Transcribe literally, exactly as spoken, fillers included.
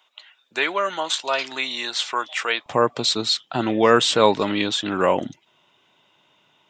They were most likely used for trade purposes and were seldom used in Rome.